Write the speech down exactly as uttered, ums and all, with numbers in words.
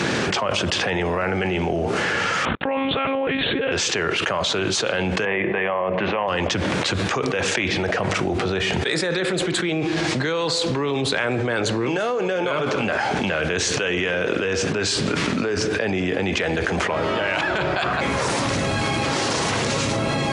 types of titanium or aluminium or bronze alloys, uh, stirrups casters, and they, they are designed to, to put their feet in a comfortable position. Is there a difference between girls' brooms and men's brooms? No, no, no, no, no. no there's, they, uh, there's, there's, there's any any gender can fly. Yeah, yeah.